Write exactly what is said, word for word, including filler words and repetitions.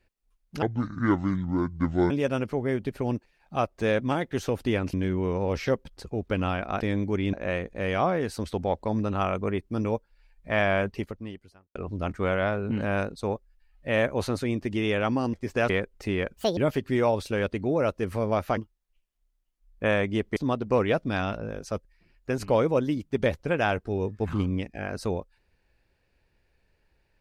Jag vill, det var en ledande fråga utifrån att Microsoft egentligen nu har köpt OpenAI, att det går in A I som står bakom den här algoritmen då till fyrtionio procent eller sånt där tror jag det är. Mm. Så. Och sen så integrerar man istället till fyra fick vi ju avslöjat igår att det var faktiskt G P som hade börjat med, så att den ska ju vara lite bättre där på, på Bing så.